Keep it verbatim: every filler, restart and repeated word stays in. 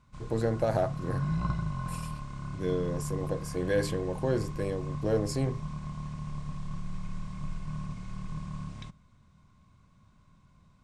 Aposentar rápido, né? Eh, Você não vai, você investe em alguma coisa? Tem algum plano assim?